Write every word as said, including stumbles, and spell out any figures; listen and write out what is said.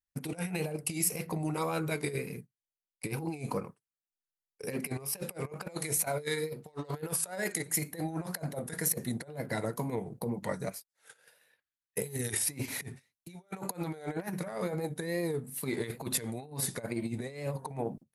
cultura general, Kiss es como una banda que, que es un ícono. El que no se perro creo que sabe, por lo menos sabe que existen unos cantantes que se pintan la cara como, como payaso. Eh, sí. Y bueno, cuando me gané las entradas, obviamente fui, escuché música, vi videos, como